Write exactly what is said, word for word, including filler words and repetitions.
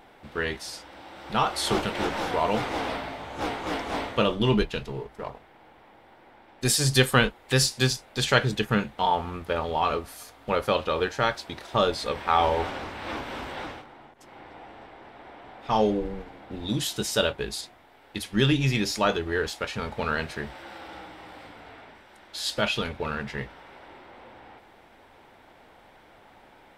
brakes. Not so gentle with the throttle, but a little bit gentle with the throttle. This is different. This this this track is different um than a lot of what I felt at other tracks because of how how loose the setup is. It's really easy to slide the rear, especially on corner entry. Especially in corner entry.